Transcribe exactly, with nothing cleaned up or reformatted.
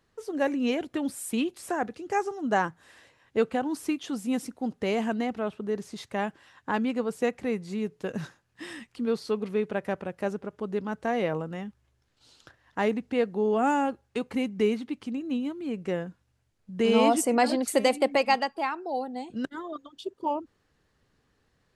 Mas um galinheiro, ter um sítio, sabe? Aqui em casa não dá. Eu quero um sítiozinho assim com terra, né, para elas poderem ciscar. Amiga, você acredita que meu sogro veio para cá, para casa, para poder matar ela, né? Aí ele pegou, ah, eu criei desde pequenininha, amiga. Desde Nossa, imagino que você deve ter filhotinho. pegado até amor, né? Não, eu não te conto.